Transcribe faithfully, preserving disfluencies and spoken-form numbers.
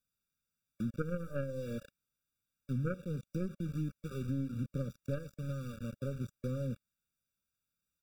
Então, é, o meu conceito de, de, de processo na, na produção